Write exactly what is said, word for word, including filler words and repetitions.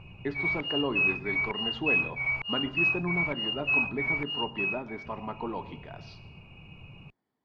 Estos alcaloides del cornezuelo manifiestan una variedad compleja de propiedades farmacológicas.